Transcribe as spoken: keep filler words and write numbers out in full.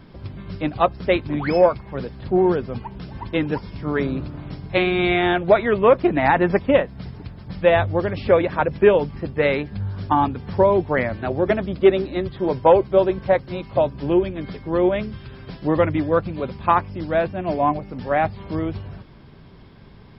in upstate New York for the tourism industry. And what you're looking at is a kit that we're going to show you how to build today on the program. Now, we're going to be getting into a boat building technique called gluing and screwing. We're going to be working with epoxy resin along with some brass screws.